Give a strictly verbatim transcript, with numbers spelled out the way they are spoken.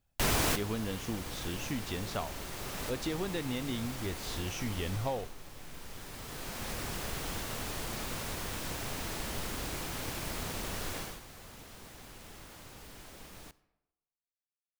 结婚人数持续减少，而结婚的年龄也持续延后。